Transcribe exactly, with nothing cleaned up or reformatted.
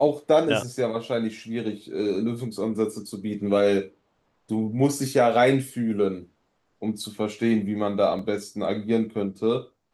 auch dann ja. ist es ja wahrscheinlich schwierig, äh, Lösungsansätze zu bieten, weil du musst dich ja reinfühlen, um zu verstehen, wie man da am besten agieren könnte.